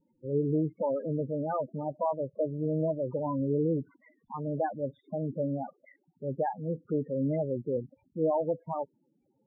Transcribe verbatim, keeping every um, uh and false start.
relief or anything else. My father said, you'll never go on relief. I mean, that was something that the Japanese people never did. We always helped